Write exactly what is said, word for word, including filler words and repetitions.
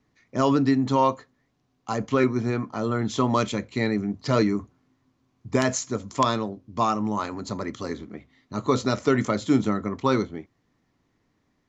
Elvin didn't talk. I played with him. I learned so much I can't even tell you. That's the final bottom line when somebody plays with me. Now, of course, now thirty-five students aren't going to play with me.